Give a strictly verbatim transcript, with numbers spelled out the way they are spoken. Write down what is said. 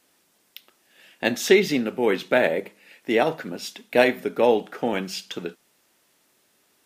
And seizing the boy's bag, the alchemist gave the gold coins to the